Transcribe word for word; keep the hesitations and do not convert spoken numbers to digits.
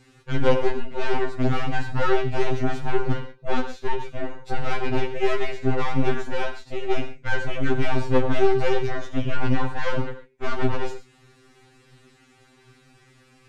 And open doors behind this very dangerous movement. Watch stage four tonight at eight p m Eastern on Newsmax T V as he reveals the real dangers to you and your family. God bless.